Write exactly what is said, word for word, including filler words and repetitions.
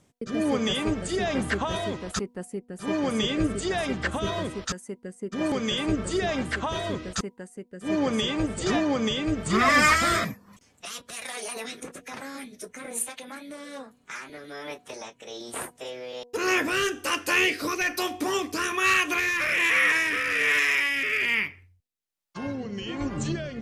祝您健康，祝您健康，祝您健康，祝您祝您健康。Eh, perro, ya levanta tu carrón, tu carro se está quemando. Ah, no mames, te la creíste, güey. ¡Levántate, hijo de tu puta madre!